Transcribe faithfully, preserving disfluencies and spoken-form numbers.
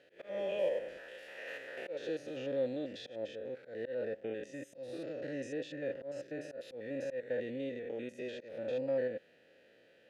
Acestes jurămânți și început cariera de polițist, au văzut realizările proaste ale provinciei Academiei de Poliție și Funcționare.